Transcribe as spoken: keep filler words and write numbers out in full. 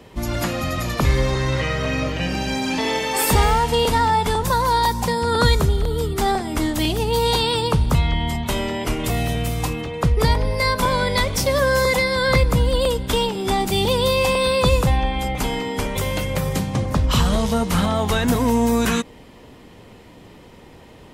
ಭಾವನೂರು